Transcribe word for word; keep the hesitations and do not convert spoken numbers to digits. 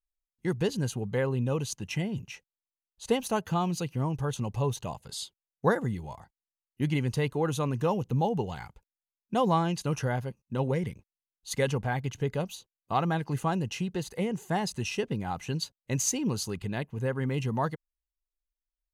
Your business will barely notice the change. Stamps dot com is like your own personal post office, wherever you are. You can even take orders on the go with the mobile app. No lines, no traffic, no waiting. Schedule package pickups, automatically find the cheapest and fastest shipping options, and seamlessly connect with every major market.